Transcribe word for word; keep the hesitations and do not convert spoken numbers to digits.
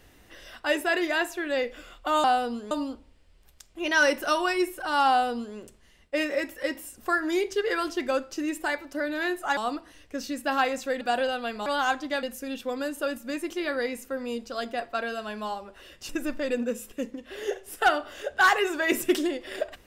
I said it yesterday. Um, um you know, it's always um it, it's it's for me to be able to go to these type of tournaments. I mom because she's the highest rated, better than my mom. I have to get a Swedish woman, so it's basically a race for me to like get better than my mom. Participate in this thing. So that is basically